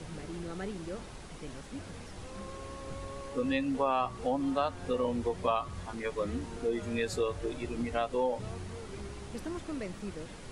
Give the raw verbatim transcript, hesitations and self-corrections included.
Marino amarillo de los Beatles. 음행과 온갖 더러운 것과 탐욕은 너희 중에서 그 이름이라도 Estamos convencidos